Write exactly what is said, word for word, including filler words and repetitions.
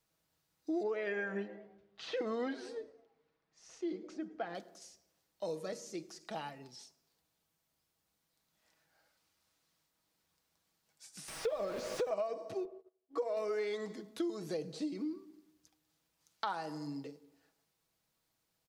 We'll choose six packs over six cars. So stop going to the gym and